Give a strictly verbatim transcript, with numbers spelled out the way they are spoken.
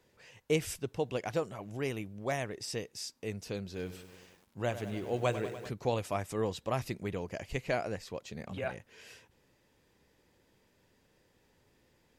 if the public, I don't know really where it sits in terms of revenue or whether it could qualify for us, but I think we'd all get a kick out of this watching it on yeah. here.